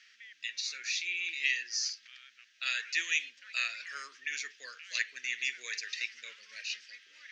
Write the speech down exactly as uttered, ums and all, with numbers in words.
and so she is uh, doing uh, her news report like when the Amoeboids are taking over and Ratchet and Clank.